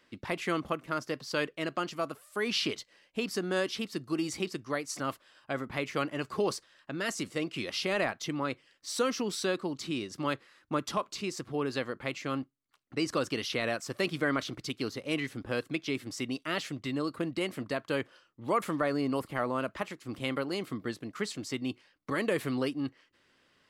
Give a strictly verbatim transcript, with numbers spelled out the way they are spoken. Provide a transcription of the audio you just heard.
the Patreon podcast episode, and a bunch of other free shit. Heaps of merch, heaps of goodies, heaps of great stuff over at Patreon. And of course, a massive thank you, a shout out to my social circle tiers, my, my top tier supporters over at Patreon. These guys get a shout out, so thank you very much in particular to Andrew from Perth, Mick G from Sydney, Ash from Deniliquin, Dan from Dapto, Rod from Rayleigh in North Carolina, Patrick from Canberra, Liam from Brisbane, Chris from Sydney, Brendo from Leeton,